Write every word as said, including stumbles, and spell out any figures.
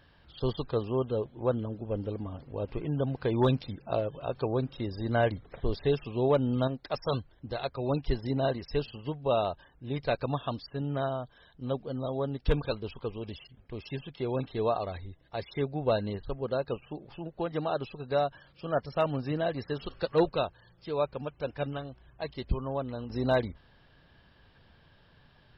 so suka zo da wannan guban dalma, wato inda muka yi wanki aka wanke zinari, to sai su zo wannan kasan da aka wanke zinari sai su zuba lita kamar hamsin na, na, na wani chemical da suka zo da shi, to shi suke wankewa a rahi, ashe guba ne. Saboda haka su, su ko jama'a da suka ga suna ta samun zinari sai suka ɗauka cewa kamar tankan nan ake tono wannan zinari.